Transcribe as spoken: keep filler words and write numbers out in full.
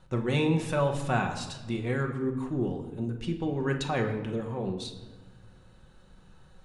The rain fell fast, the air grew cool, and the people were retiring to their homes.